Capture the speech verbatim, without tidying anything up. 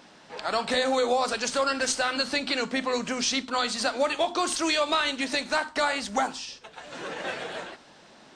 I don't care who it was, I just don't understand the thinking of people who do sheep noises. What, what goes through your mind? You think that guy's Welsh?